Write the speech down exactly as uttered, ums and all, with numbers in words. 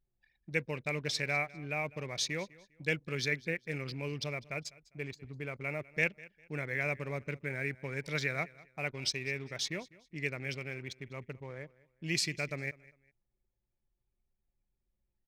de portar el que serà l'aprovació del projecte en els mòduls adaptats de l'Institut Vilaplana per, una vegada aprovat per plenari, poder traslladar a la Conselleria d'Educació i que també es doni el vistiplau per poder licitar també